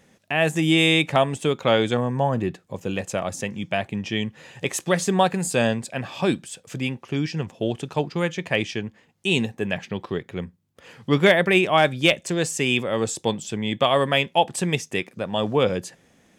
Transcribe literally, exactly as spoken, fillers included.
As the year comes to a close, I'm reminded of the letter I sent you back in June, expressing my concerns and hopes for the inclusion of horticultural education in the national curriculum. Regrettably, I have yet to receive a response from you, but I remain optimistic that my words